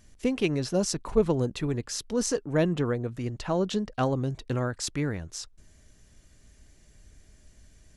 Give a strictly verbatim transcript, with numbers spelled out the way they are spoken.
Thinking is thus equivalent to an explicit rendering of the intelligent element in our experience.